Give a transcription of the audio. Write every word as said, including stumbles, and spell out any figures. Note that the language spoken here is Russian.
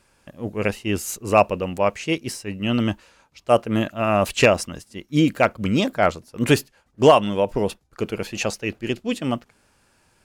России с Западом вообще и с Соединенными Штатами а, в частности. И, как мне кажется, ну, то есть главный вопрос, который сейчас стоит перед Путиным, это